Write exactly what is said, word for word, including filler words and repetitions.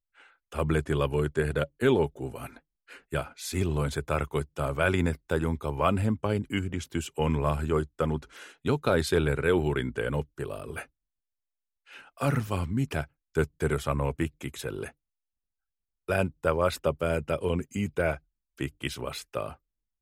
Tabletilla voi tehdä elokuvan, ja silloin se tarkoittaa välinettä, jonka vanhempainyhdistys on lahjoittanut jokaiselle Reuhurinteen oppilaalle. Arvaa mitä, tötterö sanoo Pikkikselle. Länttä vastapäätä on itä, Pikkis vastaa.